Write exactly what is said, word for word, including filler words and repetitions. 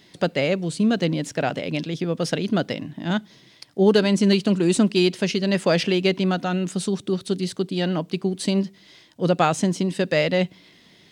Partei, wo sind wir denn jetzt gerade eigentlich, über was reden wir denn? Ja? Oder wenn es in Richtung Lösung geht, verschiedene Vorschläge, die man dann versucht durchzudiskutieren, ob die gut sind oder passend sind für beide.